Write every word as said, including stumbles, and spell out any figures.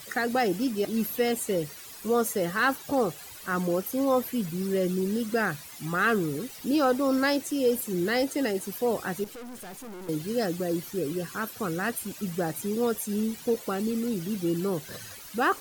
kágbá ìdíje ìfẹsẹ̀wọnsẹ̀ AFCON àmọ́ tí wọ́n fìdí rẹmi nígbà márùn-ún. Ní ọdún nineteen eighty, nineteen ninety-four àti twenty thirteen ní Nàìjíríà gba ife ẹ̀yẹ AFCON láti ìgbà tí wọ́n ti ń kópa nínú ìdíje náà. Bákan